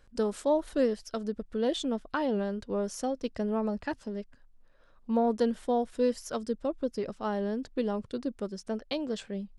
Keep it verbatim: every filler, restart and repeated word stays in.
Though four-fifths of the population of Ireland were Celtic and Roman Catholic, more than four-fifths of the property of Ireland belonged to the Protestant Englishry.